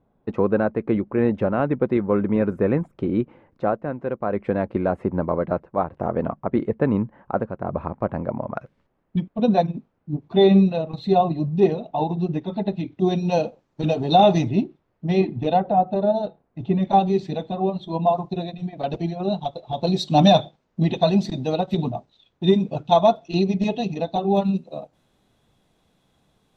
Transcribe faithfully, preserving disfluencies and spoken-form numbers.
චෝදනාත් එක්ක යුක්‍රේන ජනාධිපති වොල්ඩිමිර් සෙලෙන්ස්කී ජාත්‍යන්තර පරීක්ෂණයක් ඉල්ලා සිටින බවටත් වාර්තා වෙනවා. අපි එතනින් අද කතා බහ පටන් ගමු. අමල්. ඉතින් දැන් යුක්‍රේන රුසියාව යුද්ධය අවුරුදු දෙකකට කිට්ටු වෙන්න වෙන වෙලාවේදී මේ දෙරට අතර එකිනෙකාගේ සිරකරුවන් සුවමාරු කර ගැනීමේ වැඩපිළිවෙල හතළිස් නවයක් මීට කලින් සිද්ධ වෙලා තිබුණා. ඉතින් තවත් ඒ විදිහට හිරකරුවන්